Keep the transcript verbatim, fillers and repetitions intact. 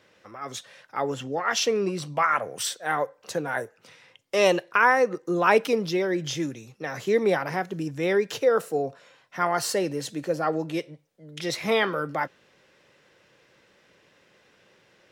I was I was washing these bottles out tonight, and I liken Jerry Jeudy. Now, hear me out. I have to be very careful how I say this because I will get just hammered by